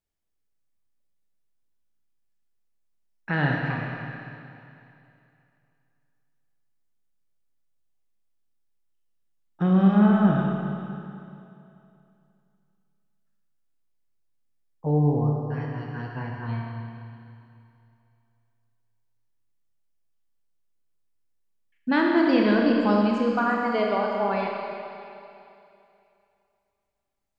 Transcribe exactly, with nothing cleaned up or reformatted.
อ่าค่ะอ๋อโอ้ตายตายตายตายตายนั่นน่ะดิเดี๋ยวบีบคอตรงนี้ซื้อบ้านได้เลยร้อยคอยอ่ะ